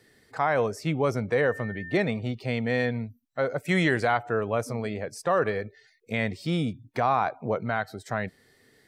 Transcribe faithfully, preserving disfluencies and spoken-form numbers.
Kyle, is he wasn't there from the beginning. He came in a, a few years after Lessonly had started, and he got what Max was trying to